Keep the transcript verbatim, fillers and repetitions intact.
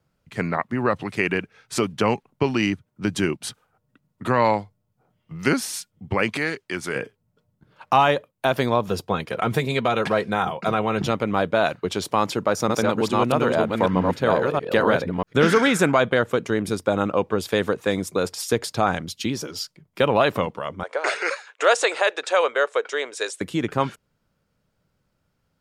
cannot be replicated, so don't believe the dupes. Girl, this blanket is it. I effing love this blanket. I'm thinking about it right now, and I want to jump in my bed, which is sponsored by something that we'll do another ad for momentarily. Get ready. There's a reason why Barefoot Dreams has been on Oprah's favorite things list six times. Jesus, get a life, Oprah. My God. Dressing head to toe in Barefoot Dreams is the key to comfort.